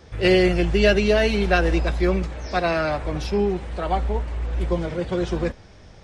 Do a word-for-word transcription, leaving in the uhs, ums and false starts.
En el día a día y la dedicación para con su trabajo y con el resto de sus vecinos.